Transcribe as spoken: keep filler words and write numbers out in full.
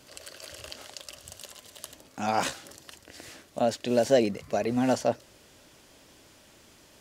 ಆ first class ಆಗಿದೆ ಪರಿಮಳ ಸಹ.